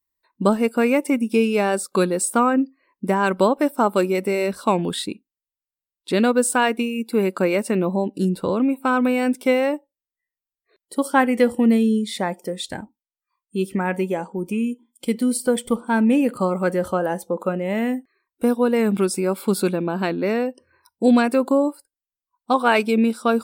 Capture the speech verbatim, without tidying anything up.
با حکایت دیگه ای از گلستان در باب فواید خاموشی. جناب سعدی تو حکایت نهم اینطور می‌فرمایند که تو خرید خونه‌ای شک داشتم. یک مرد یهودی که دوست داشت تو همه کارها دخالت بکنه، به قول امروزی ها فضول محله، اومد و گفت آقا اگه میخوای